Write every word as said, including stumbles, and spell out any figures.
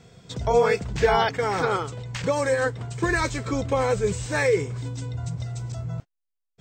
point dot com. Go there, print out your coupons, and save.